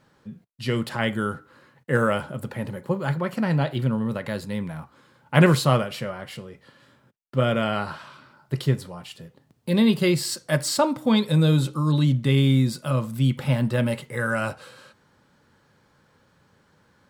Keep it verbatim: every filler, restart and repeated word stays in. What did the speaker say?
Joe Tiger era of the pandemic. Why, why can I not even remember that guy's name now? I never saw that show, actually. But uh, the kids watched it. In any case, at some point in those early days of the pandemic era,